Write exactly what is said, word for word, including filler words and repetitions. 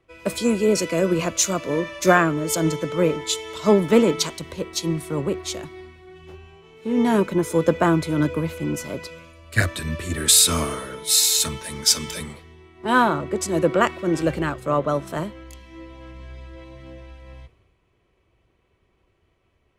A few years ago we had trouble, drowners under the bridge. The whole village had to pitch in for a witcher. Who now can afford the bounty on a griffin's head? Captain Peter Sars, something something. Ah, good to know the Black One's looking out for our welfare.